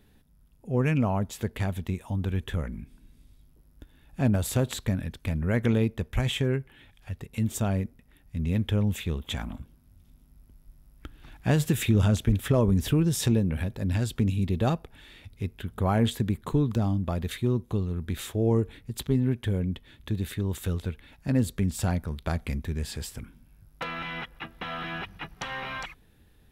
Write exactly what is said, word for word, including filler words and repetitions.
or enlarge the cavity on the return. And as such, can, it can regulate the pressure at the inside in the internal fuel channel. As the fuel has been flowing through the cylinder head and has been heated up, it requires to be cooled down by the fuel cooler before it's been returned to the fuel filter and has been cycled back into the system.